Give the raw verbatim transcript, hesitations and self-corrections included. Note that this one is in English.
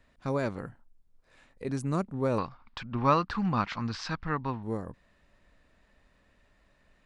However, it is not well to dwell too much on the separable verb.